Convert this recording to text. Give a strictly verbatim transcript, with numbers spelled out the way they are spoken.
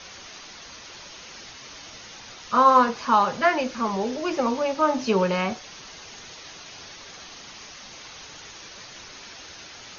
哦，炒，那你炒蘑菇为什么会放酒嘞？